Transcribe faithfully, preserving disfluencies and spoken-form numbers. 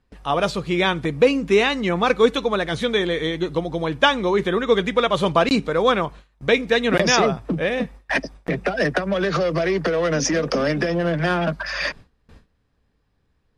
Abrazo gigante, veinte años, Marco, esto como la canción de, eh, como, como el tango, ¿viste? Lo único que el tipo la pasó en París, pero bueno, veinte años no es sí. nada, ¿eh? Está, estamos lejos de París, pero bueno, es cierto, veinte años no es nada.